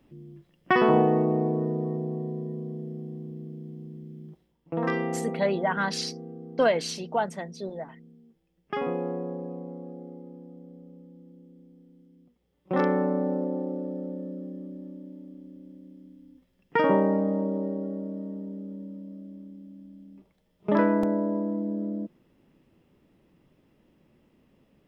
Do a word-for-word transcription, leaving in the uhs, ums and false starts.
是可以让他对习惯成自然。